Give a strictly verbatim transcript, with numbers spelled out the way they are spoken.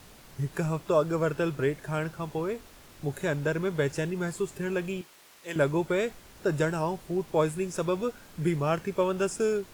हिकु हफ़्तो अॻु वरितल ब्रेड खाइण खां पोइ मूंखे अंदर में बेचैनी महसूसु थियण लॻी ऐं लॻो पिए त ॼणु आउं फूड पॉइज़निंग सबबु बीमार थी पवंदसि।